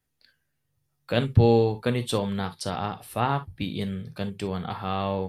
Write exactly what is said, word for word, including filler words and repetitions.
Kan paw kan i cawmnak caah fakpi in kan ṭuan a hau.